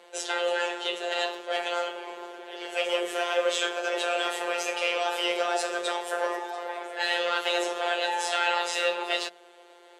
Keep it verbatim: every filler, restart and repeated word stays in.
Start line, keep the head, bring it on. If you think you're fair, we're stripping them down enough for ways that came off you guys on the top for one. And one thing is important at the start, I'll see the pitch.